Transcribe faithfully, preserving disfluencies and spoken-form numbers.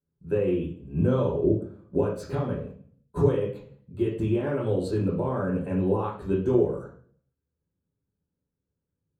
They know what's coming. Quick, get the animals in the barn and lock the door.